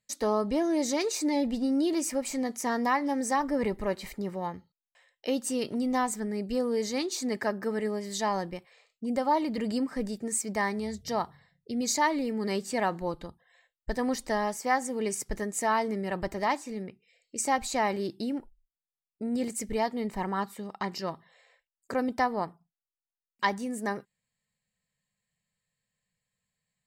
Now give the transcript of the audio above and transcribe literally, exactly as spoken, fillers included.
что белые женщины объединились в общенациональном заговоре против него. Эти неназванные белые женщины, как говорилось в жалобе, не давали другим ходить на свидания с Джо и мешали ему найти работу, потому что связывались с потенциальными работодателями и сообщали им нелицеприятную информацию о Джо. Кроме того, один знак...